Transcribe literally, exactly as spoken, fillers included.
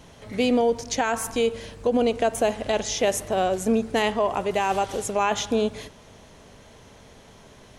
Vyjmout části komunikace R šest z mýtného a vydávat zvláštní